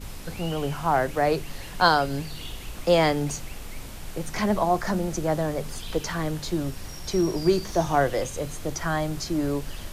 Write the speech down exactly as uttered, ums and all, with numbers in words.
working really hard, right? Um, and it's kind of all coming together, and it's the time to to reap the harvest. It's the time to